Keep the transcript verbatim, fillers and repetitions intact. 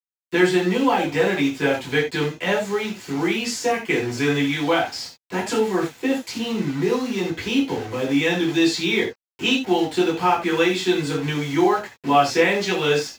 There's a new identity theft victim every three seconds in the U S That's over fifteen million people by the end of this year, equal to the populations of New York, Los Angeles,